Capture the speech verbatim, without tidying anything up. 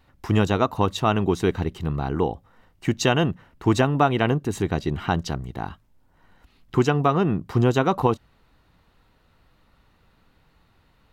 부녀자가 거처하는 곳을 가리키는 말로 규자는 도장방이라는 뜻을 가진 한자입니다. 도장방은 부녀자가 거